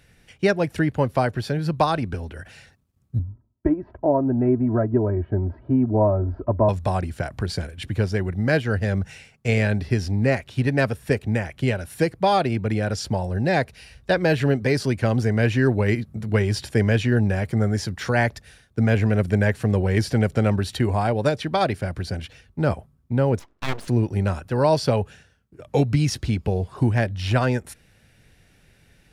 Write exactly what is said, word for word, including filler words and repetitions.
He had like three point five percent. He was a bodybuilder. Based on the Navy regulations, he was above body fat percentage because they would measure him and his neck. He didn't have a thick neck. He had a thick body, but he had a smaller neck. That measurement basically comes, they measure your weight, waist, they measure your neck, and then they subtract the measurement of the neck from the waist. And if the number's too high, well, that's your body fat percentage. No, no, it's absolutely not. There were also obese people who had giant